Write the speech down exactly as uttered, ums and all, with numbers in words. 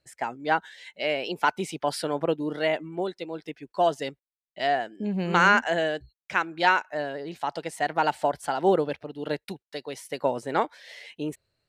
scambia, ehm, infatti si possono produrre molte, molte più cose, ehm, ma, Mh-mh. ehm, cambia, ehm, il fatto che serva la forza lavoro per produrre tutte queste cose, no, ins